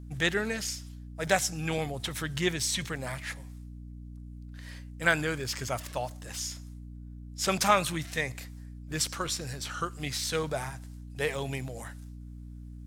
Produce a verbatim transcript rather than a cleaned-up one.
bitterness, like that's normal. To forgive is supernatural. And I know this because I've thought this. Sometimes we think this person has hurt me so bad, they owe me more.